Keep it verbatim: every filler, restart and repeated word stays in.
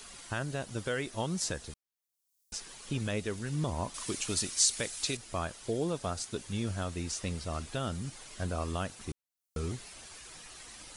and at the very onset of this, he made a remark which was expected by all of us that knew how these things are done and are likely to go.